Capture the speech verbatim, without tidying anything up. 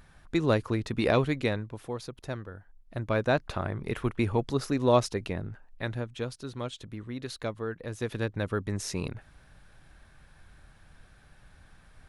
be likely to be out again before September, and by that time it would be hopelessly lost again, and have just as much to be rediscovered as if it had never been seen.